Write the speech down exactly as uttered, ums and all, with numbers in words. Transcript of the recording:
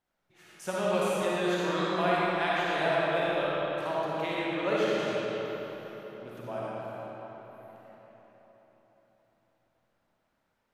Some of us in this room might actually have a bit of a complicated relationship with the Bible.